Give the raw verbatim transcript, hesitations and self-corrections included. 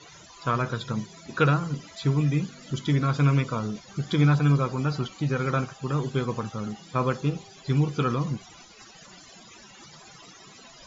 చాలా కష్టం. ఇక్కడ శివుంది సృష్టి వినాశనమే కాదు సృష్టి వినాశనమే కాకుండా సృష్టి జరగడానికి కూడా ఉపయోగపడతాడు. కాబట్టి త్రిమూర్తులలో